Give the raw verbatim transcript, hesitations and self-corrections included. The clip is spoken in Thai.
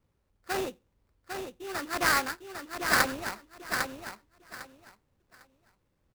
เคยเคยติ้วลำผ้าดาวนะติ้วลำผ้าดาวนี้เหรอดาวนี้เหรอ